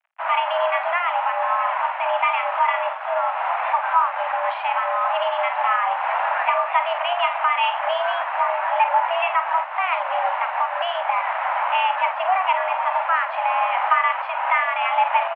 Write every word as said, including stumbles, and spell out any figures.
Fare i vini naturali quando forse in Italia ancora nessuno o pochi conoscevano i vini naturali. Siamo stati i primi a fare vini con le bottiglie Tappostè, il vino acquavite, e ti assicuro che non è stato facile far accettare alle persone